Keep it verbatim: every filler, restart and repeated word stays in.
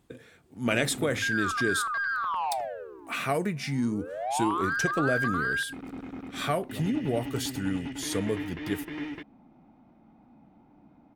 My next question is just, how did you, so it took eleven years. How, can you walk us through some of the different